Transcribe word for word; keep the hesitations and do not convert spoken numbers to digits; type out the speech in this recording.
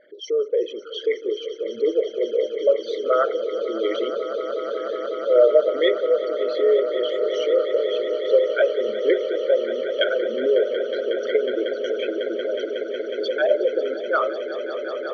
De zorgpatient geschikt is om dubbel plat te maken die je ziet. Uh, wat we meer gaan optimiseren is voor zorgpatiënten dat eigenlijk een drukte van de ja, de muur het ging niet zo goed. Dus eigenlijk een ja,